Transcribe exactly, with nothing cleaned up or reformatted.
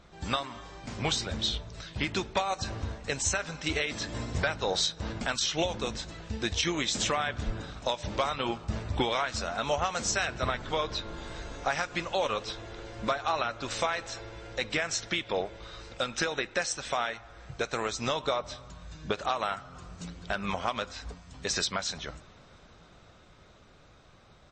non-Muslims. He took part in seventy-eight battles and slaughtered the Jewish tribe of Banu Qurayza. And Muhammad said, and I quote, "I have been ordered by Allah to fight against people until they testify that there is no God but Allah and Muhammad is his messenger."